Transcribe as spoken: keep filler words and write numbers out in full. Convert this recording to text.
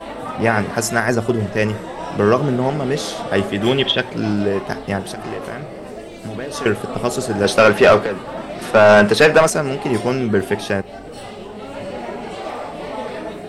يعني حاسس ان انا عايز اخدهم تاني، بالرغم ان هم مش هيفيدوني بشكل تع- يعني بشكل فاهم مباشر في التخصص اللي هشتغل فيه او كده. فانت شايف ده مثلا ممكن يكون بيرفكشن؟